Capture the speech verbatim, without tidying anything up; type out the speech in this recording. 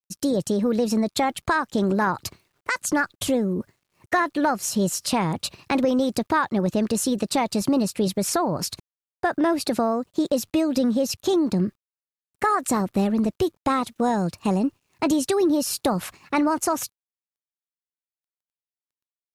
deity who lives in the church parking lot. That's not true. God loves his church, and we need to partner with him to see the church's ministries resourced. But most of all, he is building his kingdom. God's out there in the big bad world, Helen, and he's doing his stuff and wants us